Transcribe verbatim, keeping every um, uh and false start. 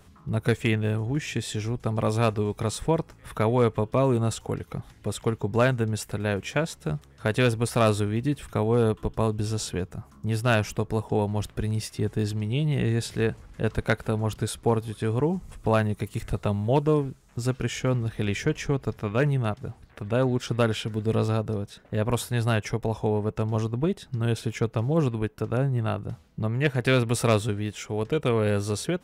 На кофейной гуще сижу, там разгадываю кроссворд, в кого я попал и насколько. Поскольку блайндами стреляю часто, хотелось бы сразу видеть, в кого я попал без засвета. Не знаю, что плохого может принести это изменение, если это как-то может испортить игру в плане каких-то там модов запрещенных или еще чего-то, тогда не надо. Тогда я лучше дальше буду разгадывать. Я просто не знаю, что плохого в этом может быть, но если что-то может быть, тогда не надо. Но мне хотелось бы сразу видеть, что вот этого я за свет